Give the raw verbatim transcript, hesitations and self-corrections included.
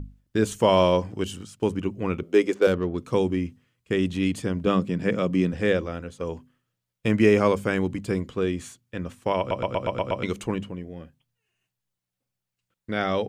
this fall, which was supposed to be one of the biggest ever with Kobe, K G, Tim Duncan uh, being the headliner. So N B A Hall of Fame will be taking place in the fall of twenty twenty-one. Now,